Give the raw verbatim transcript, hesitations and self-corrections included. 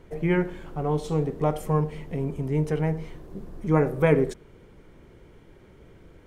here and also in the platform and in the internet. You are very